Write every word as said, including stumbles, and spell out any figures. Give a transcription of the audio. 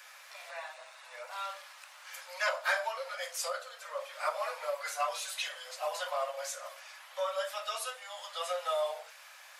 Yeah. Um, no, I want to know, sorry to interrupt you, I want to know, because I was just curious, I was a model myself, but like for those of you who doesn't know